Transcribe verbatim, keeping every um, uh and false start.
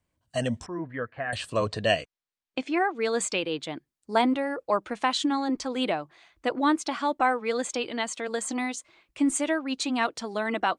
and improve your cash flow today. If you're a real estate agent, lender, or professional in Toledo that wants to help our real estate investor listeners, consider reaching out to learn about